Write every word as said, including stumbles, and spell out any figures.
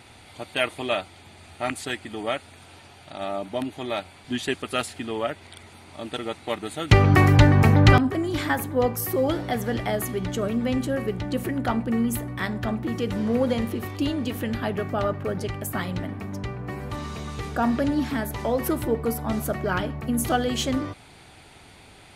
खत्यार खोला पाँच सय किलोवाट, बमखोला दुई सय पचास किलोवाट अन्तर्गत पर्दछ। Company has worked sole as well as with joint venture with different companies and completed more than fifteen different hydropower project assignment. Company has also focused on supply, installation,